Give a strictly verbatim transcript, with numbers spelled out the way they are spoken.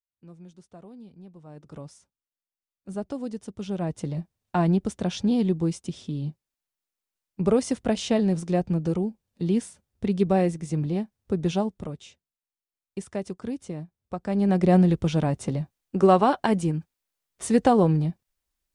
но в междустороннее не бывает гроз. Зато водятся пожиратели, а они пострашнее любой стихии. Бросив прощальный взгляд на дыру, лис, пригибаясь к земле, побежал прочь. Искать укрытие, пока не нагрянули пожиратели. Глава один. Цветоломня.